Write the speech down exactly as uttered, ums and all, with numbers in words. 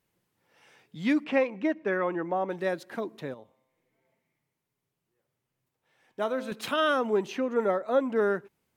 You can't get there on your mom and dad's coattail. Now, there's a time when children are under